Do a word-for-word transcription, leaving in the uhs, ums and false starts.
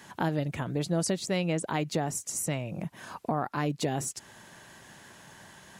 of income. There's no such thing as I just sing or I just